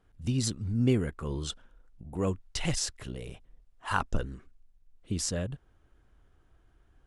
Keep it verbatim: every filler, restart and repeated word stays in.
These miracles grotesquely happen," he said.